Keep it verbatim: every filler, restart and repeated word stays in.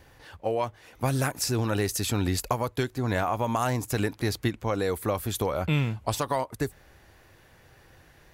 over, hvor lang tid hun har læst til journalist, og hvor dygtig hun er, og hvor meget hendes talent bliver spildt på at lave fluff-historier. Mm. Og så går det